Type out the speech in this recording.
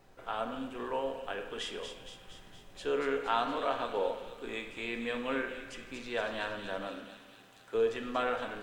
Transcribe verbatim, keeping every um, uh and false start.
아는 줄로 알 것이요 저를 아노라 하고 그의 계명을 지키지 아니하는 자는 거짓말하는